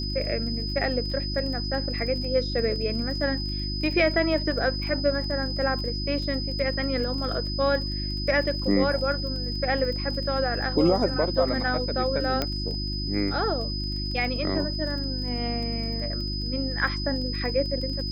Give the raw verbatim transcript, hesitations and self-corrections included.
فئة من الفئة اللي بتروح تسلّي نفسها في الحاجات دي هي الشباب، يعني مثلًا في فئة تانية بتبقى بتحب مثلًا تلعب PlayStation، في فئة تانية اللي هم الأطفال، فئة إمم. الكبار برضه من الفئة اللي بتحب تقعد على كل القهوة واحد وتلعب برضه على ما دومينا حسب يسلّي وطاولة. نفسه. إمم. آه، يعني أنت آه. مثلًا من أحسن الحاجات اللي أنت